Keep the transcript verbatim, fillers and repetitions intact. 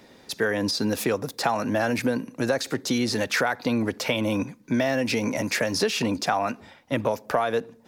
experience in the field of talent management with expertise in attracting, retaining, managing, and transitioning talent in both private